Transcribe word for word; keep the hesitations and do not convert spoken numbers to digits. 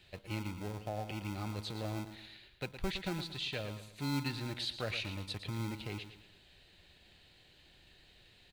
at Andy Warhol eating omelets alone. But push comes to shove, food is an expression, it's a communication.